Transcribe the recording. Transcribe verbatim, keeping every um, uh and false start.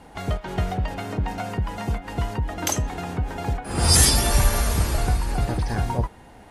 คำถามบอก